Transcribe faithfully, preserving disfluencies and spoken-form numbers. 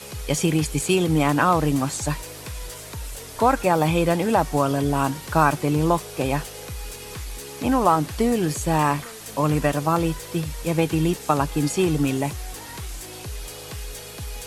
ja siristi silmiään auringossa. Korkealla heidän yläpuolellaan kaarteli lokkeja. Minulla on tylsää, Oliver valitti ja veti lippalakin silmille.